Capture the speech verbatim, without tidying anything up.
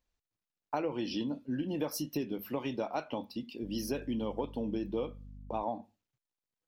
À l'origine, l'université de Florida Atlantic visait une retombée de par an.